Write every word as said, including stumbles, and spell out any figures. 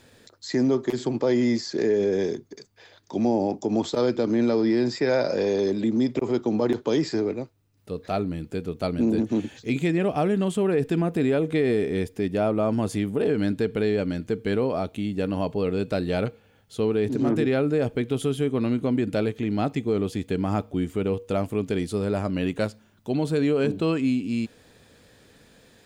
siendo que es un país, eh, como, como sabe también la audiencia, eh, limítrofe con varios países, ¿verdad? Totalmente, totalmente. Uh-huh. Ingeniero, háblenos sobre este material que este, ya hablábamos así brevemente, previamente, pero aquí ya nos va a poder detallar sobre este uh-huh. material de aspectos socioeconómicos, ambientales, climáticos de los sistemas acuíferos transfronterizos de las Américas. ¿Cómo se dio esto y, y